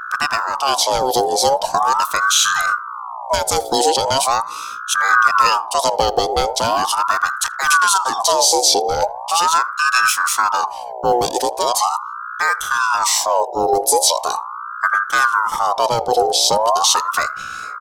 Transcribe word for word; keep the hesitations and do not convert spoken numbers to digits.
这个气候真的是讨论的方式啊。那在胡署长他说什么团队就算百般难找也是百般找，那这个是两件事情呢。就是像第一点所说的，我们一个个体都可以说我们自己的，我们该如何对待不同生命的身份。